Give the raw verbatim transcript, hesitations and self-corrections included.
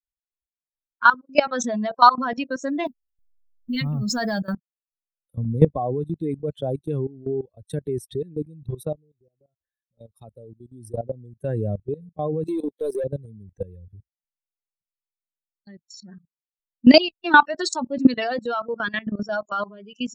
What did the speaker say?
आपको क्या पसंद है, पाव भाजी पसंद है या हाँ डोसा ज्यादा? मैं पाव भाजी तो एक बार ट्राई किया हूँ, वो अच्छा टेस्ट है, लेकिन डोसा में ज़्यादा अ, खाता हूँ क्योंकि ज़्यादा मिलता है यहाँ पे। पाव भाजी उतना ज़्यादा नहीं मिलता है यहाँ पे। अच्छा, नहीं यहाँ पे तो सब कुछ मिलेगा जो आपको खाना है, डोसा पाव भाजी किसी